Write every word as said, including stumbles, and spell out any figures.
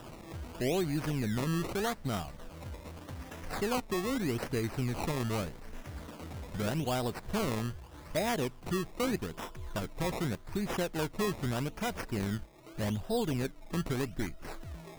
or using the menu select knob. Select the radio station the same way. Then, while it's playing, add it to Favorites by pressing a preset location on the touchscreen and holding it until it beeps.